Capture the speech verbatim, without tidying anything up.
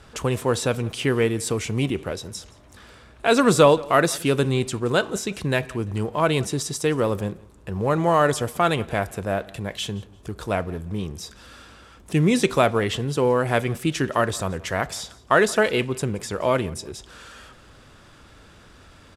twenty-four seven curated social media presence. As a result, artists feel the need to relentlessly connect with new audiences to stay relevant, and more and more artists are finding a path to that connection through collaborative means. Through music collaborations or having featured artists on their tracks, artists are able to mix their audiences.